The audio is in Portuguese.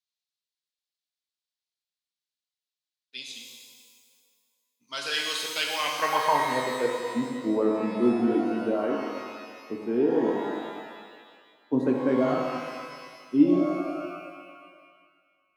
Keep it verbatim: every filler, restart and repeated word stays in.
Tem sim. Mas aí você pega uma promoçãozinha do P S cinco, assim, dois mil e oitocentos reais, você consegue pegar e